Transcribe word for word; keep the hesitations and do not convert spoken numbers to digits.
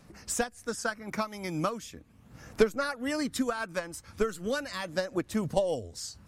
sets the second coming in motion. There's not really two Advents, there's one Advent with two poles.